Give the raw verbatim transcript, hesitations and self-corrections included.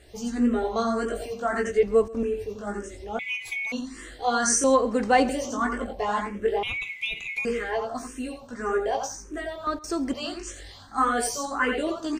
Even Mama with a few products did work for me, a few products did not. Uh, so Good Vibes is not a bad brand. They have a few products that are not so great. Uh, so I don't think